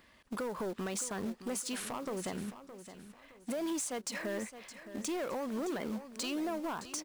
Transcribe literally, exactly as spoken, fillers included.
Go home, my son, lest you follow them." Then he said to her, "Dear old woman, do you know what?